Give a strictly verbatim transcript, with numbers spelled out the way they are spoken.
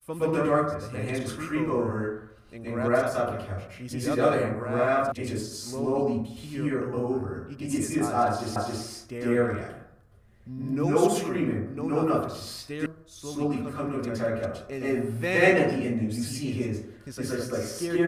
From, From the, the darkness, the hands creep over and, and grabs up the couch. He sees the other hand grab and just slowly peer over. You can see his eyes just, just staring at him. No, no screaming, no, no nothing. Just stare, slowly coming over the entire couch. And, and then at the end, you see his, his like, like, like scared